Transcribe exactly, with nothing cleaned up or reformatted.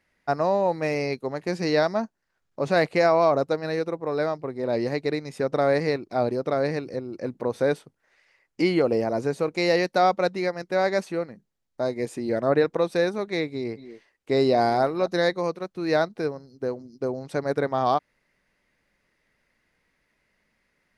Ah, no, me, ¿cómo es que se llama? O sea, es que ahora también hay otro problema porque la vieja quiere iniciar otra vez el, abrir otra vez el, el, el proceso. Y yo le dije al asesor que ya yo estaba prácticamente de vacaciones. O sea, que si iban a abrir el proceso, que, que, que ya lo tenía que coger otro estudiante de un, de un, de un semestre más abajo.